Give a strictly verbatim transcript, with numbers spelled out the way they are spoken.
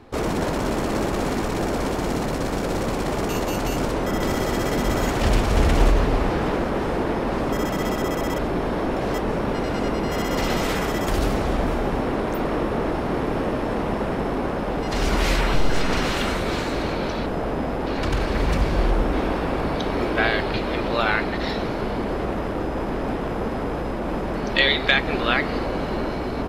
Back in black.